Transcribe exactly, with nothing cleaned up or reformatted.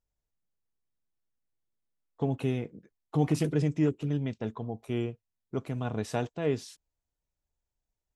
Como que, como que siempre he sentido que en el metal, como que lo que más resalta es